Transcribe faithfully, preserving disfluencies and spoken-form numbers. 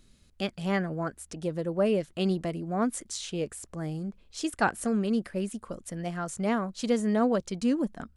Aunt Hannah wants to give it away if anybody wants it, she explained. She's got so many crazy quilts in the house now, she doesn't know what to do with them.